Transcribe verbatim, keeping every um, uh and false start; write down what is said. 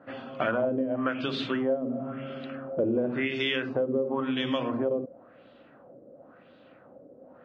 على نعمة الصيام التي هي سبب لمغفرة